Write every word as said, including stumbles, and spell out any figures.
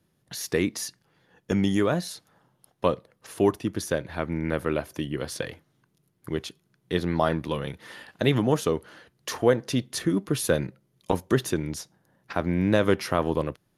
states in the U S, but forty percent have never left the U S A, which is mind-blowing. And even more so, twenty-two percent of Britons have never traveled on a